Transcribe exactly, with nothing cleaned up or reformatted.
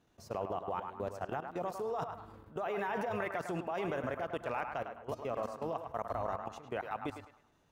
sallallahu alaihi wasallam, ya Rasulullah, doain aja mereka, sumpahin mereka tuh celaka. Ya Allah, ya Rasulullah, para-para orang musyrik habis